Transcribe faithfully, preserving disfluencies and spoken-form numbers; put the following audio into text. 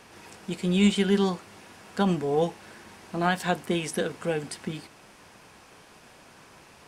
you can use your little gumball, and I've had these that have grown to be